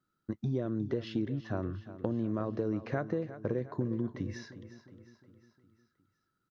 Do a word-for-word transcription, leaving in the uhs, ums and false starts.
Iam deŝiritan, oni maldelikate rekunlutis.